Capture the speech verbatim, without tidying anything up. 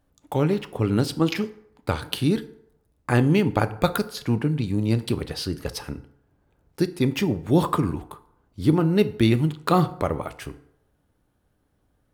College کھلنس منز چھ تاخیر امہ بدبخت سٹوڈنٹس یونین کہ وجہ سۭتۍ گژھان تہٕ تم چھ ووکھٕ لوٗکھ یمن نہٕ بیین ہُند کانٛہہ پروا چھ۔